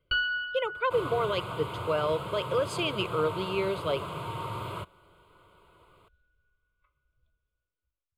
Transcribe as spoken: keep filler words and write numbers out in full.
You know, probably more like the twelve, like, let's say in the early years, like,